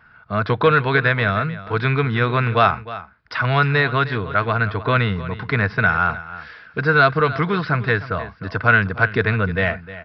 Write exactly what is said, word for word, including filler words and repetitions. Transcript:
어, 조건을 보게 되면 보증금 이억 원과 창원 내 거주라고 하는 조건이 뭐 붙긴 했으나 어쨌든 앞으로는 불구속 상태에서 이제 재판을 이제 받게 된 건데